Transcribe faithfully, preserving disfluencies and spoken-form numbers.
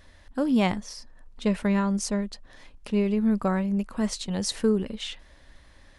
"Oh yes," Geoffrey answered, clearly regarding the question as foolish.